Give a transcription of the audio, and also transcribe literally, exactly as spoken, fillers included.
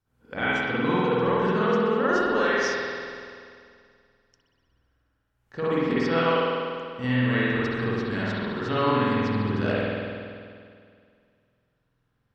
That's the move that broke his nose in the first place. Cody kicks out, and Ray puts Cody's mask over his own and hits him with the deck.